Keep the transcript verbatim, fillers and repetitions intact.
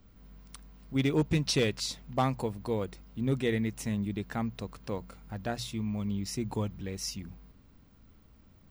with the open church, Bank of God, you no get anything, you dey come talk talk. I dash you money, you say God bless you.